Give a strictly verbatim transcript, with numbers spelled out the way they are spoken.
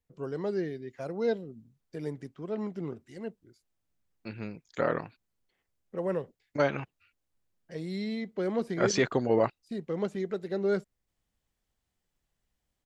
El problema de, de hardware, de lentitud realmente no lo tiene, pues. Uh-huh, claro. Pero bueno. Bueno. Ahí podemos seguir. Así es como va. Sí, podemos seguir platicando de esto.